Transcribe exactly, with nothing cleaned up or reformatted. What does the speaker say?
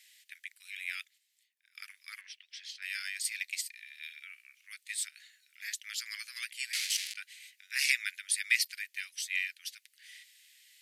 tämän pikkuhiljaa arvostuksessa ja, ja sielläkin ruvettiin lähestymään samalla tavalla kirjallisuutta, vähemmän tämmöisiä mestariteoksia ja tämmöistä